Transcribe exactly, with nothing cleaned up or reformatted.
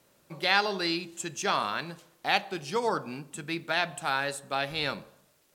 Galilee to John at the Jordan to be baptized by him.